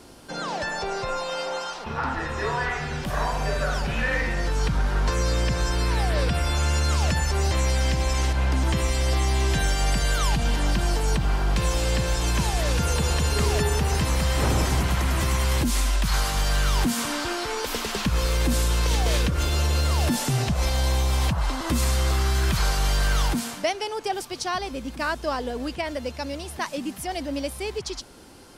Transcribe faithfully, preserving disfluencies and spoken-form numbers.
Benvenuti allo speciale dedicato al weekend del camionista edizione duemilasedici.